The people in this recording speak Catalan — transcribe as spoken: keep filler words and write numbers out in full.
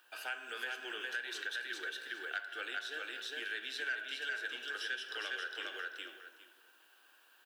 Fan només voluntaris que escriuen, actualitzen i revisen articles en un procés col·laboratiu.